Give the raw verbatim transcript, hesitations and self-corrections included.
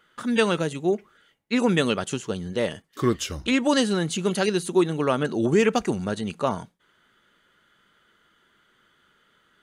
한 병을 가지고 일곱 명을 맞출 수가 있는데 그렇죠. 일본에서는 지금 자기들 쓰고 있는 걸로 하면 오 회를 밖에 못 맞으니까